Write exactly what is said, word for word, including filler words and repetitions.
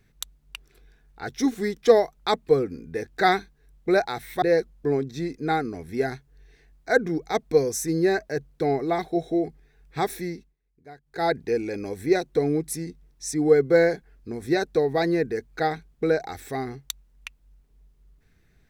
Atsuƒui tsɔ apel ɖeka kple afã ɖe kplɔ̃ dzi na nɔvia. Eɖu apel si nye etɔ̃ la xoxo hafi gaka ɖe le nɔvia tɔ ŋuti si wɔe be nɔvia tɔ va nye ɖeka kple afã.